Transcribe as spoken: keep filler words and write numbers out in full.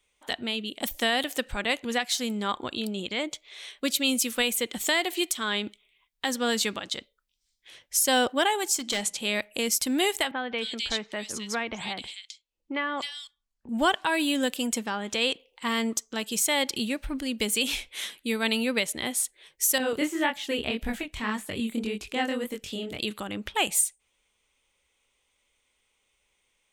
that maybe a third of the product was actually not what you needed, which means you've wasted a third of your time as well as your budget. So what I would suggest here is to move that validation, validation process, process right ahead. Right ahead. Now, now, what are you looking to validate? And like you said, you're probably busy, you're running your business. So this is actually a perfect task that you can do together with the team that you've got in place.